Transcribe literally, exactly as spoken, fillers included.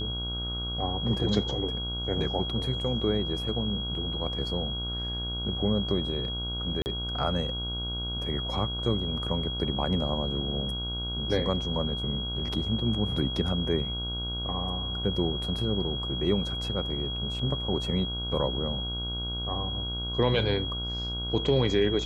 아, 보통 되는 책 것 정도 같아요. 되는 네, 거. 보통 책 정도에 이제 세 권 정도가 돼서 근데 보면 또 이제 근데 안에 되게 과학적인 그런 것들이 많이 나와가지고 네. 중간중간에 좀 읽기 힘든 부분도 있긴 한데 아, 그래도 전체적으로 그 내용 자체가 되게 좀 신박하고 재밌더라고요. 아, 그러면은 보통 이제 읽으신